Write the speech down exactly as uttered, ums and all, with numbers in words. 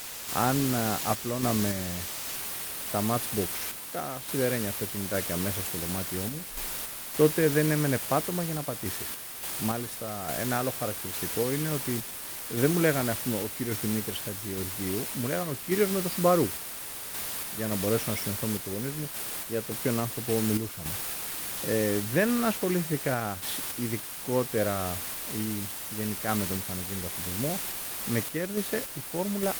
Αν απλώναμε τα Matchbox, τα σιδερένια αυτοκινητάκια μέσα στο δωμάτιό μου, τότε δεν έμενε πάτωμα για να πατήσεις. Μάλιστα ένα άλλο χαρακτηριστικό είναι ότι δεν μου λέγανε, ας πούμε, ο κύριος Δημήτρης Χατζηγεωργίου, μου λέγανε ο κύριος με το Subaru, για να μπορέσω να συνενθώ με τους γονείς μου για το ποιον άνθρωπο μιλούσαμε. Ε, δεν ασχολήθηκα ειδικότερα ή γενικά με τον μηχανοκίνητο αυτοκινητισμό. Με κέρδισε η Φόρμουλα